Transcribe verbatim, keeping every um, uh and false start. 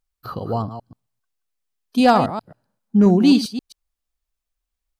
渴望。第二，努力